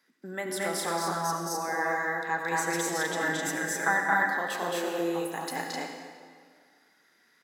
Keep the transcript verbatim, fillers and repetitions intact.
minstrel songs or have racist origins or aren't, aren't culturally authentic.